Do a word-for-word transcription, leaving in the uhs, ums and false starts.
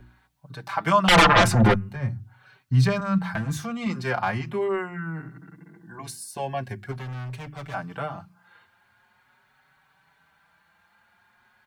이제 다변화라고 말씀드렸는데 이제는 단순히 이제 아이돌로서만 대표되는 케이팝이 아니라